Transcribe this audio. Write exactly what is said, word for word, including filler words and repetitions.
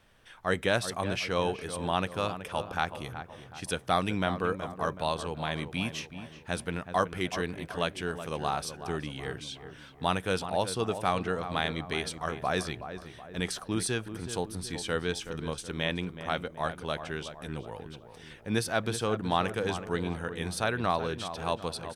Our guest on the show is Monica Kalpakian. She's a founding member of Art Basel Miami Beach, has been an art patron and collector for the last thirty years. Monica is also the founder of Miami-based Artvising, an exclusive consultancy service for the most demanding private art collectors in the world. In this episode, Monica is bringing her insider knowledge to help us